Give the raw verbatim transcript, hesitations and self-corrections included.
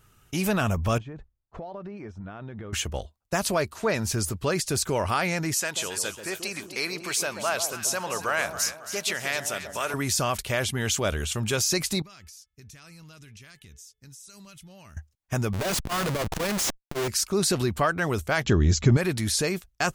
Even on a budget, quality is non-negotiable. That's why Quince is the place to score high-end essentials at fifty to eighty percent less than similar brands. Get your hands on buttery soft cashmere sweaters from just sixty bucks, Italian leather jackets, and so much more. And the best part about Quince, they exclusively partner with factories committed to safe, ethical,